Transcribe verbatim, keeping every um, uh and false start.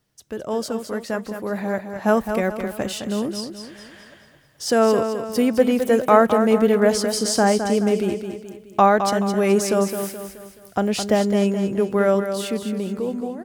but also, for example, for healthcare professionals. So, do you believe that art and maybe the rest of society, maybe art and ways of understanding the world should mingle more?